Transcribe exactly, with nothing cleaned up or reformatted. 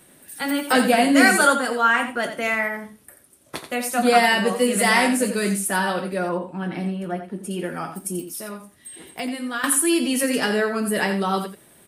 And they again they're a little bit wide, but they're they're still yeah. But the zag's a good style to go on any like petite or not petite. So, and then lastly, these are the other ones that I love.